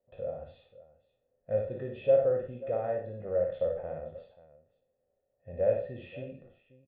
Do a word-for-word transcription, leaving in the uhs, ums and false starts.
to us. As the Good Shepherd, he guides and directs our paths. And as his sheep,